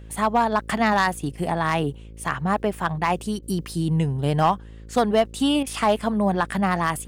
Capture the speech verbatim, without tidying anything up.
ทราบว่าลัคนาราศีคืออะไรสามารถไปฟังได้ที่ อี พี หนึ่งเลยเนาะส่วนเว็บที่ใช้คำนวณลัคนาราศี